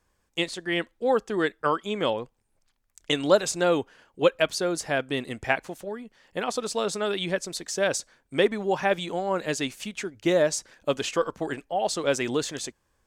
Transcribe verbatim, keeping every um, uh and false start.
Instagram, or through it, or email, and let us know what episodes have been impactful for you. And also just let us know that you had some success. Maybe we'll have you on as a future guest of the Strut Report and also as a listener success.